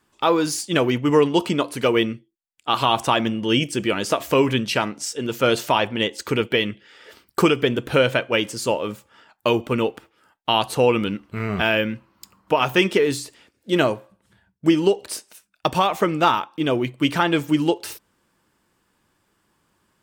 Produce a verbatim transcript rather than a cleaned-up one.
I was, you know, we, we were unlucky not to go in at half-time in the lead, to be honest. That Foden chance in the first five minutes could have been could have been the perfect way to sort of open up our tournament. Mm. Um, but I think it is, you know, we looked, apart from that, you know, we, we kind of, we looked